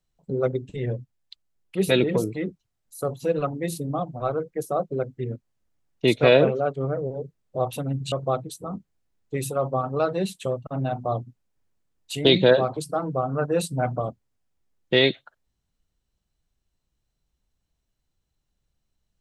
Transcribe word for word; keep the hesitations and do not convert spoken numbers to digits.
लगती है? किस देश बिल्कुल। की सबसे लंबी सीमा भारत के साथ लगती है? ठीक इसका है। पहला जो है वो ऑप्शन है च पाकिस्तान, तीसरा बांग्लादेश, चौथा नेपाल। ठीक चीन, है। पाकिस्तान, बांग्लादेश, नेपाल। ठीक।